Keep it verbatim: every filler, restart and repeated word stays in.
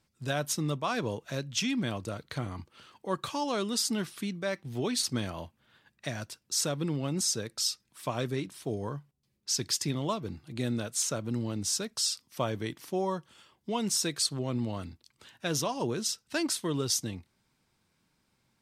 that's in the Bible at gmail dot com, or call our listener feedback voicemail at seven one six, five eight four, one six one one. Again, that's seven one six, five eight four, one six one one. As always, thanks for listening.